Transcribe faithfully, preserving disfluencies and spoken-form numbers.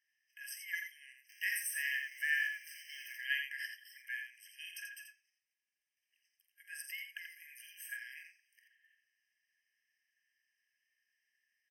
Insofern